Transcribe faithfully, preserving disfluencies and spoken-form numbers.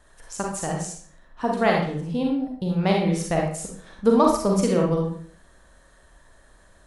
success had rendered him, in many respects, the most considerable